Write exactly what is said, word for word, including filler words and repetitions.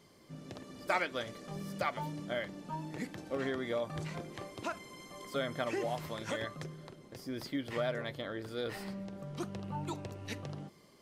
Stop it, Link. Stop it. Alright. Over here we go. Sorry, I'm kind of waffling here. I see this huge ladder and I can't resist.